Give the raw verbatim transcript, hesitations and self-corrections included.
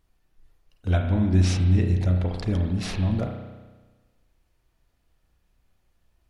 La bande dessinée est importée en Islande.